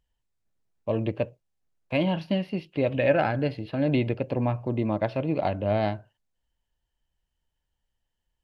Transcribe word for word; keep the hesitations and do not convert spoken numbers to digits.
Kalau dekat, kayaknya harusnya sih setiap daerah ada sih. Soalnya di dekat rumahku di Makassar juga ada.